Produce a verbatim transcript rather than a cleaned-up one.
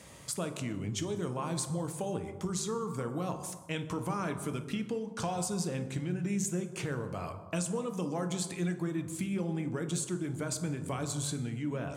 like you enjoy their lives more fully, preserve their wealth, and provide for the people, causes, and communities they care about. As one of the largest integrated fee-only registered investment advisors in the U S,